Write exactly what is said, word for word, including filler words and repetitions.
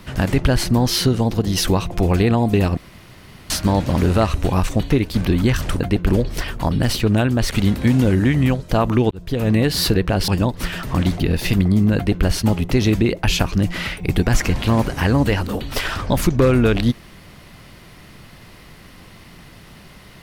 Un déplacement ce vendredi soir pour l'élan béarnais dans le Var pour affronter l'équipe de Yertou à Déplon en Nationale Masculine un. L'Union Tarbes-Lourdes-Pyrénées se déplace à Orient en Ligue féminine. Déplacement du T G B à Charnay et de Basketland à Landerneau. En football, Ligue